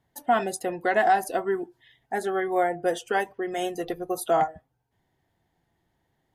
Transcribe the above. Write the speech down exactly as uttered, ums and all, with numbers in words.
As promised him Greta as a, re- as a reward, but Strike remains a difficult star.